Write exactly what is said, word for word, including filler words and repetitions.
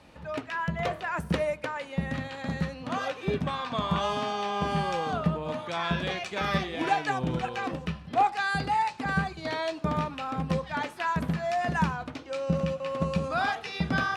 Vocales se caen. Ay, mamá. Vocales caen. Vocales caen, mamá. Vocales se la vio. Ay, mamá.